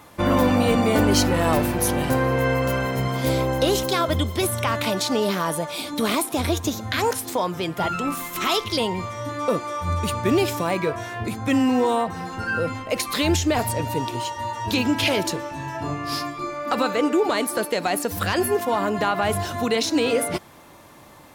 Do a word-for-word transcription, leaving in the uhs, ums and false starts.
Blumen gehen mir nicht mehr auf den Zweck. Ich glaube, du bist gar kein Schneehase. Du hast ja richtig Angst vorm Winter, du Feigling. Äh, ich bin nicht feige. Ich bin nur äh, extrem schmerzempfindlich. Gegen Kälte. Aber wenn du meinst, dass der weiße Fransenvorhang da weiß, wo der Schnee ist,